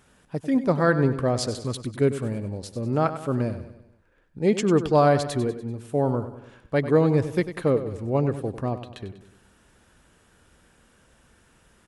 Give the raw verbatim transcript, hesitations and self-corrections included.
I think the hardening process must be good for animals, though not for men. Nature replies to it in the former by growing a thick coat with wonderful promptitude.